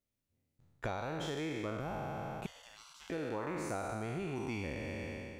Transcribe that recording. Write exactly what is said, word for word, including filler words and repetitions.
कारण शरीर बंधा, बॉडी साथ में ही होती है।